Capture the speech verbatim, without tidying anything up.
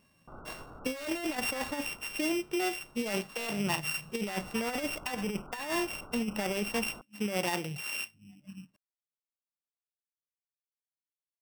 Tiene las hojas simples y alternas y las flores agrupadas en cabezas florales.